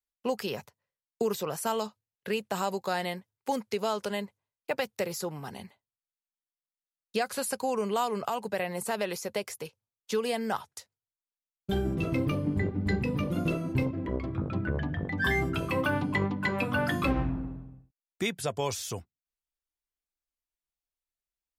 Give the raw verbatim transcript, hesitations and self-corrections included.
Lukijat Ursula Salo, Riitta Havukainen, Puntti Valtonen ja Petteri Summanen. Jaksossa kuulun laulun alkuperäinen sävellys ja teksti Julian Knott. Pipsapossu.